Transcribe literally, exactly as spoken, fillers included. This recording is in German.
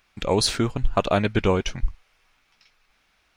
und ausführen hat eine Bedeutung.